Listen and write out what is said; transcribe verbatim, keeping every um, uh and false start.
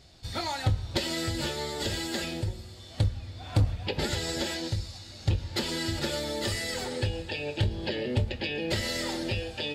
Come on, y'all.